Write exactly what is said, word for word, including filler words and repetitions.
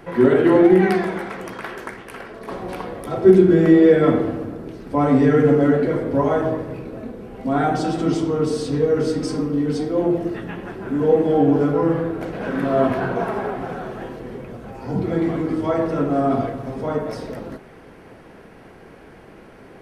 You ready, Jordy? Happy to be uh, fighting here in America for Pride. My ancestors were here six hundred years ago. We all know whatever. And, uh, I hope to make a good fight and uh, a fight